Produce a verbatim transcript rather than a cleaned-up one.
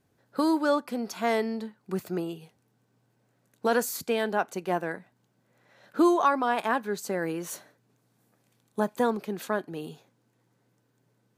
Who will contend with me? Let us stand up together. Who are my adversaries? Let them confront me.